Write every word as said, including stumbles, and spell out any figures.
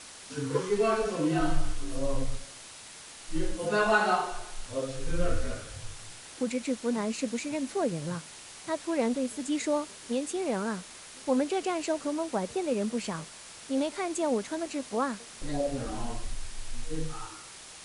习惯是怎么样？哦，你我在换的，哦，有点事。不知制服男是不是认错人了？他突然对司机说：“年轻人啊，我们这站收坑蒙拐骗的人不少，你没看见我穿的制服啊？”